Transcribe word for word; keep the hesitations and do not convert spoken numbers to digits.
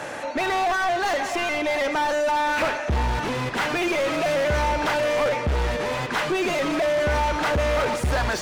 Million lights seen in my life. We getting there, right money. We getting there, right money. Seven